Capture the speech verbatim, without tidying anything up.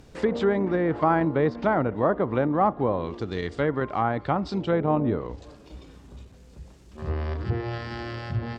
Featuring the fine bass clarinet work of Lynn Rockwell to the favorite I Concentrate on You.